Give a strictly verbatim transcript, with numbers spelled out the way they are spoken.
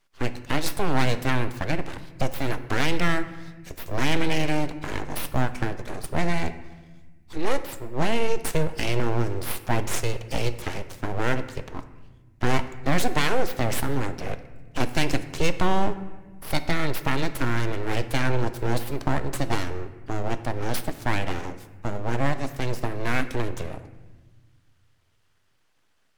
Like, I just don't write it down and forget about it. It's in a binder, it's laminated, I have a scorecard that goes with it. And that's way too anal and spreadsheet A-type for a lot of people. But there's a balance there somewhere, dude. I think if people sit there and spend the time and write down what's most important to them, or what they're most afraid of, or what are the things they're not going to do,